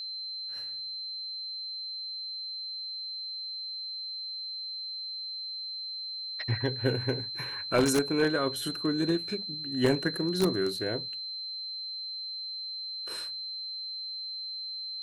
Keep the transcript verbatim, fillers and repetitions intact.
Abi zaten öyle absürt golleri hep yen takım biz oluyoruz ya.